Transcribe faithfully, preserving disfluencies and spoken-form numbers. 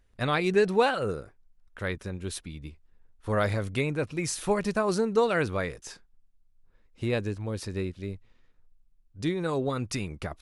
"And I did well," cried Andrew Speedy, "for I have gained at least forty thousand dollars by it." He added more sedately, "Do you know one thing, Captain?